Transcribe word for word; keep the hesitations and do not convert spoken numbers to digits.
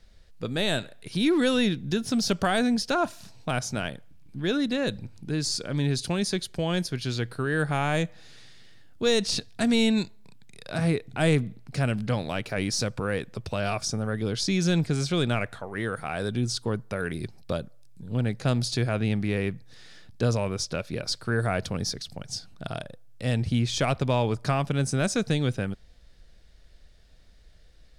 But man, he really did some surprising stuff last night. Really did. This, I mean, his twenty-six points, which is a career high, which, I mean, I I kind of don't like how you separate the playoffs and the regular season because it's really not a career high. The dude scored thirty. But when it comes to how the N B A does all this stuff, yes, career high twenty-six points. Uh, and he shot the ball with confidence, and that's the thing with him.